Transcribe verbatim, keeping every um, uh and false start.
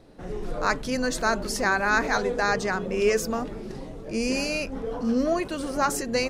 Aqui no estado do Ceará, a realidade é a mesma e muitos dos acidentes